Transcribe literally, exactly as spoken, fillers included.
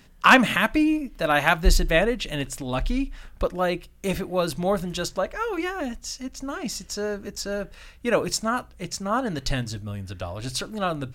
I'm happy that I have this advantage and it's lucky, but like if it was more than just like, oh yeah, it's it's nice. It's a it's a you know, it's not it's not in the tens of millions of dollars. It's certainly not in the